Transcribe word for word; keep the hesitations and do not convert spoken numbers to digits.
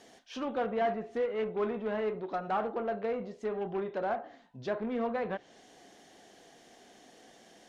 शुरू कर दिया, जिससे एक गोली जो है एक दुकानदार को लग गई, जिससे वो बुरी तरह जख्मी हो गए।